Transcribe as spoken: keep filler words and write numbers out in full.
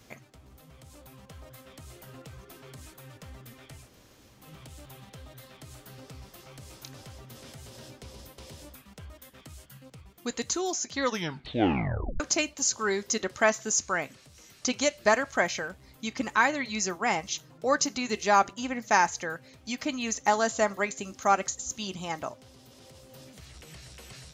With the tool securely in place, rotate the screw to depress the spring. To get better pressure, you can either use a wrench, or to do the job even faster, you can use L S M Racing Products Speed Handle.